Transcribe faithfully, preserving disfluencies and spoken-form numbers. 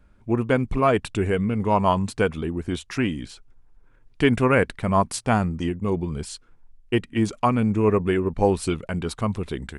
would have been polite to him and gone on steadily with his trees. Tintoret cannot stand the ignobleness. It is unendurably repulsive and discomforting to